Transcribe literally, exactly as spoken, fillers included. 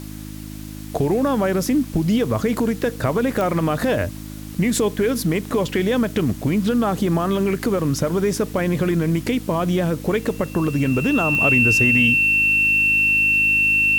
Corona வைரஸின் புதிய வகை குறித்த கவலை காரணமாக நியூ சவுத் வேல்ஸ், மேற்கு ஆஸ்திரேலியா மற்றும் குயின்ஸ்லாந்து ஆகிய மாநிலங்களுக்கு வரும் சர்வதேச பயணிகளின் எண்ணிக்கை பாதியாக குறைக்கப்பட்டுள்ளது என்பது நாம் அறிந்த செய்தி.